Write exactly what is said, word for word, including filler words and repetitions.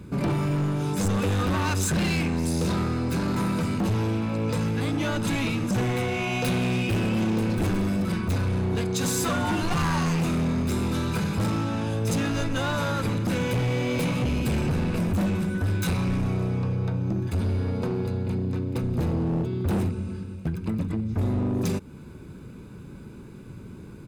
So your life sleeps and your dreams ache. Let your soul lie till another day.